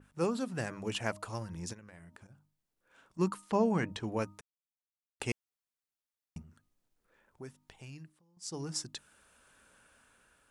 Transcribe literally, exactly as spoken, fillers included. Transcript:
those of them which have colonies in America look forward to what they came with painful solicitude.